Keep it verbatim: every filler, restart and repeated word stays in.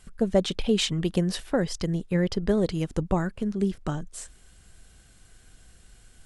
work of vegetation begins first in the irritability of the bark and leaf buds.